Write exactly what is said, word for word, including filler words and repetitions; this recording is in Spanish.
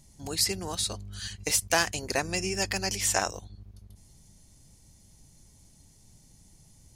muy sinuoso, está en gran medida canalizado.